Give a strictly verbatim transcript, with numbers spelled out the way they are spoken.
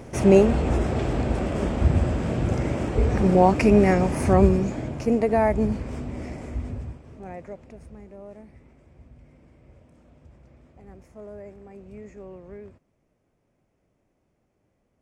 It's me. I'm walking now from kindergarten where I dropped off my daughter, and I'm following my usual route.